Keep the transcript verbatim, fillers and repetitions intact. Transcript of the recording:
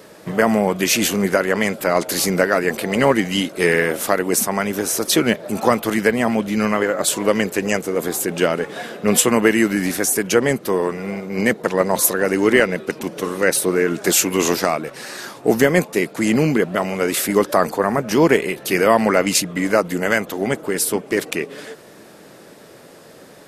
Abbiamo deciso unitariamente, altri sindacati anche minori, di eh, fare questa manifestazione in quanto riteniamo di non avere assolutamente niente da festeggiare. Non sono periodi di festeggiamento né per la nostra categoria né per tutto il resto del tessuto sociale. Ovviamente qui in Umbria abbiamo una difficoltà ancora maggiore e chiedevamo la visibilità di un evento come questo perché